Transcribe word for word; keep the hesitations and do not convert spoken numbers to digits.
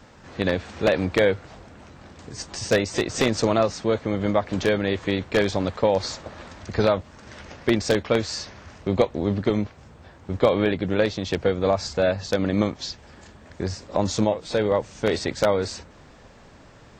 you know, let him go. It's to say, seeing someone else working with him back in Germany if he goes on the course, because I've been so close. We've got we've become we've got a really good relationship over the last uh, so many months. Because on some so about thirty-six hours,